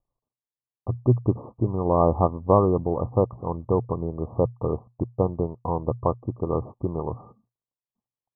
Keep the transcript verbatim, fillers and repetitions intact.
Addictive stimuli have variable effects on dopamine receptors depending on the particular stimulus.